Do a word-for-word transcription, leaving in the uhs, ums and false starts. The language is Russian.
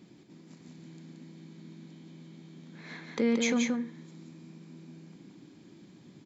Ты о чем?